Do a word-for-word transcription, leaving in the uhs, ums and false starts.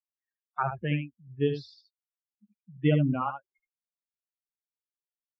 I think this, them not